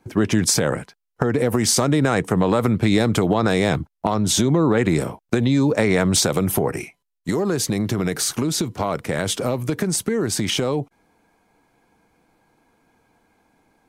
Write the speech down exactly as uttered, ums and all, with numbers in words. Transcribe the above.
with Richard Syrett. Heard every Sunday night from eleven p.m. to one a.m. on Zoomer Radio, the new A M seven forty. You're listening to an exclusive podcast of The Conspiracy Show